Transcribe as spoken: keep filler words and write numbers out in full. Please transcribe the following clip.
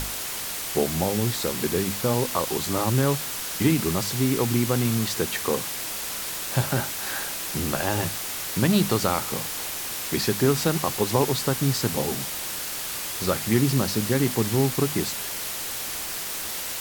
Pomalu jsem vydejchal a oznámil, že jdu na svý oblíbený místečko. Ne, není to záchod. Vysvětlil jsem a pozval ostatní sebou. Za chvíli jsme seděli po dvou proti